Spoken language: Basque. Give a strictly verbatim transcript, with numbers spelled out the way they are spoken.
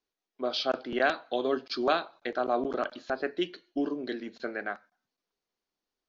Basatia odoltsua eta laburra izatetik urrun gelditzen dena.